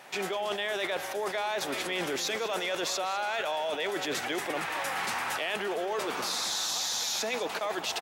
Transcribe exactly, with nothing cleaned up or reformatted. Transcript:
Going there, they got four guys, which means they're singled on the other side. Oh, they were just duping them. Andrew Ord with the single coverage